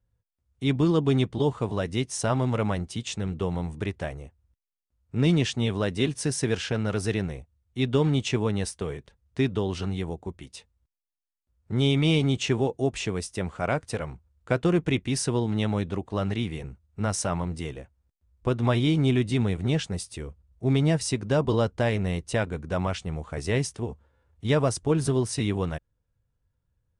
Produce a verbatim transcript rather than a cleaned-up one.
И было бы неплохо владеть самым романтичным домом в Британии. Нынешние владельцы совершенно разорены, и дом ничего не стоит, ты должен его купить. Не имея ничего общего с тем характером, который приписывал мне мой друг Ланривиен, на самом деле. Под моей нелюдимой внешностью у меня всегда была тайная тяга к домашнему хозяйству, я воспользовался его на